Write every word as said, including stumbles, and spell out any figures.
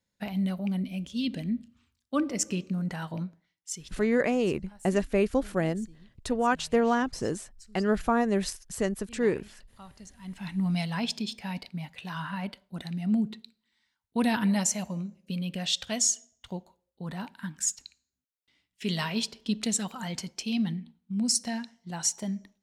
Veränderungen ergeben und es geht nun darum, sich for your aid as a faithful friend to watch their lapses and refine their sense of truth. Braucht es einfach nur mehr Leichtigkeit, mehr Klarheit oder mehr Mut. Oder andersherum weniger Stress, Druck oder Angst. Vielleicht gibt es auch alte Themen, Muster, Lasten,